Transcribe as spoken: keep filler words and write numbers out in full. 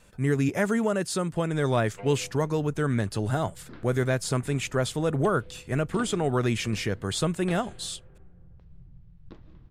Nearly everyone at some point in their life will struggle with their mental health, whether that's something stressful at work, in a personal relationship, or something else.